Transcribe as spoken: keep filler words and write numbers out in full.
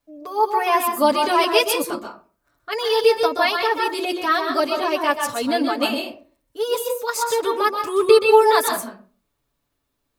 दो प्रयास गरिरहेकै छु त। अनि यदि तपाईका विधिले काम गरिरहेका छैनन् भने यी स्पष्ट रूपमा त्रुटिपूर्ण छन्।